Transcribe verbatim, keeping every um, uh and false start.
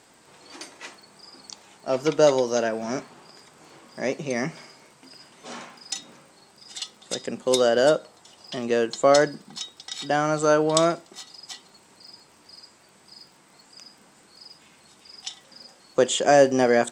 of the bevel that I want, right here. So I can pull that up and go as far down as I want. Which I'd never have